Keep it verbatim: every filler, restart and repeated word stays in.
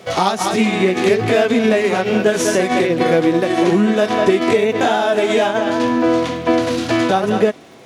ஆஸ்தியை கேட்கவில்லை, அந்தஸ்தை கேட்கவில்லை, உள்ளத்தை கேட்டாரையா. தங்க